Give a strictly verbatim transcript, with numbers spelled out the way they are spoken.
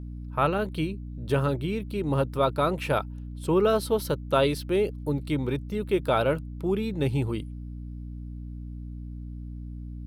हालाँकि, जहाँगीर की महत्वाकांक्षा सोलह सौ सत्ताईस में उनकी मृत्यु के कारण पूरी नहीं हुई।